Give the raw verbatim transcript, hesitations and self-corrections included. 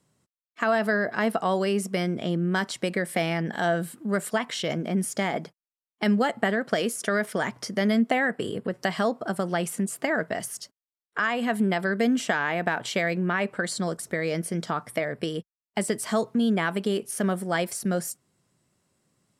However, I've always been a much bigger fan of reflection instead. And what better place to reflect than in therapy with the help of a licensed therapist? I have never been shy about sharing my personal experience in talk therapy, as it's helped me navigate some of life's most